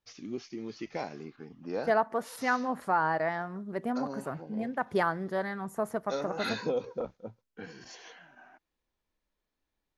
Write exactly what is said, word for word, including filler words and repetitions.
i gusti musicali, quindi, Ce eh? la possiamo fare. Vediamo cosa. Ah, Niente da piangere, non so se ho fatto la cosa. ah.